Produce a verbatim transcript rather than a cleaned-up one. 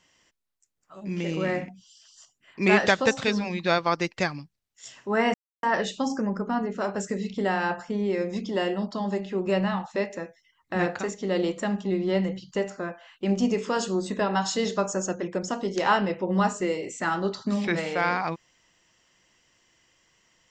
Ok, Mais, ouais. mais Bah, tu je as pense peut-être que raison, il doit y avoir des termes. ouais, ça, je pense que mon copain, des fois, parce que vu qu'il a appris, euh, vu qu'il a longtemps vécu au Ghana, en fait, euh, D'accord? peut-être qu'il a les termes qui lui viennent, et puis peut-être, euh, il me dit des fois, je vais au supermarché, je vois que ça s'appelle comme ça, puis il dit, ah, mais pour moi, c'est, c'est un autre nom, C'est mais ça.